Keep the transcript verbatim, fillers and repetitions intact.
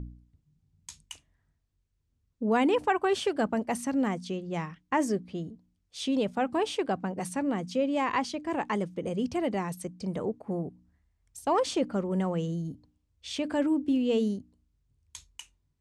Wane farkon shugaban ƙasar Najeriya? Azikiwe shi ne farkon shugaban ƙasar Najeriya a shekarar alif ɗari tara da sittin da uku. Tsawon shekaru nawa ya yi? Shekaru biyu ya yi.